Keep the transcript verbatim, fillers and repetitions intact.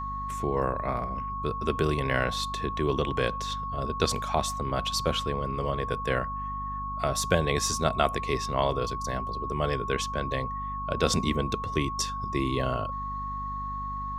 for uh, b- the billionaires to do a little bit uh, that doesn't cost them much, especially when the money that they're uh, spending, this is not, not the case in all of those examples, but the money that they're spending uh, doesn't even deplete the uh,